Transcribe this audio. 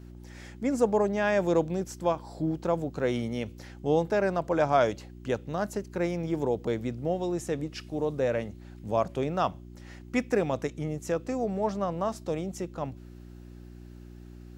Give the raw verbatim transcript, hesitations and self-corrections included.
Він забороняє виробництво хутра в Україні. Волонтери наполягають, п'ятнадцять країн Європи відмовилися від шкуродерень. Варто і нам. Підтримати ініціативу можна на сторінці кампанії.